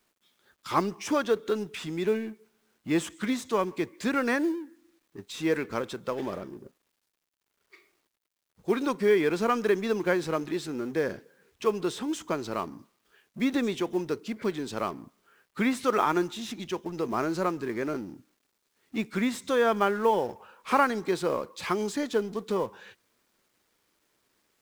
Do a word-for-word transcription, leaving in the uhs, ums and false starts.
감추어졌던 비밀을 예수 그리스도와 함께 드러낸 지혜를 가르쳤다고 말합니다. 고린도 교회에 여러 사람들의 믿음을 가진 사람들이 있었는데 좀 더 성숙한 사람, 믿음이 조금 더 깊어진 사람, 그리스도를 아는 지식이 조금 더 많은 사람들에게는 이 그리스도야말로 하나님께서 창세 전부터